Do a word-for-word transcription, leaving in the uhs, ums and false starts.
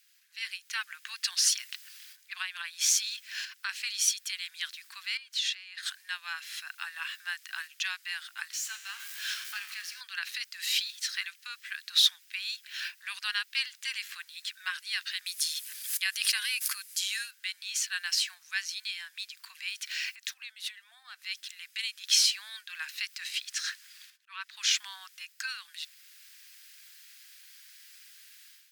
Véritable potentiel. Ibrahim Raïssi a félicité l'émir du Koweït, Cheikh Nawaf Al-Ahmad Al-Jaber Al-Sabah, à l'occasion de la fête de Fitr et le peuple de son pays lors d'un appel téléphonique mardi après-midi. Il a déclaré que Dieu bénisse la nation voisine et amie du Koweït et tous les musulmans avec les bénédictions de la fête de Fitr. Le rapprochement des cœurs musulmans